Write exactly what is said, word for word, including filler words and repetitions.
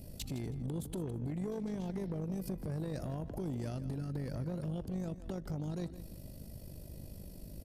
दोस्तों वीडियो में आगे बढ़ने से पहले आपको याद दिला दे, अगर आपने अब तक हमारे